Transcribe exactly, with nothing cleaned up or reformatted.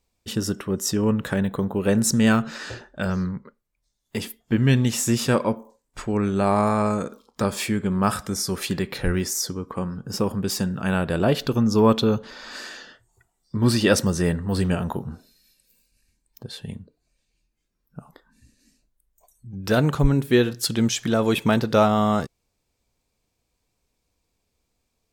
Situation, keine Konkurrenz mehr. Ähm, ich bin mir nicht sicher, ob Polar dafür gemacht ist, so viele Carries zu bekommen. Ist auch ein bisschen einer der leichteren Sorte. Muss ich erstmal sehen, muss ich mir angucken. Deswegen. Ja. Dann kommen wir zu dem Spieler, wo ich meinte, da